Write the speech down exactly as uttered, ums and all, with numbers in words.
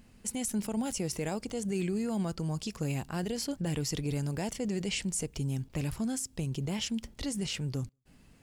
Esnės informacijos teiraukitės Dailiųjų amatų mokykloje adresu Dariaus ir Girėnų gatvė dvidešimt septyni, telefonas penki dešimt trisdešimt du.